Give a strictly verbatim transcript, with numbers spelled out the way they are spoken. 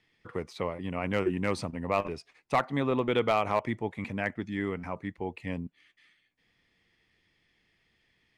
with. So, you know, I know that you know something about this. Talk to me a little bit about how people can connect with you and how people can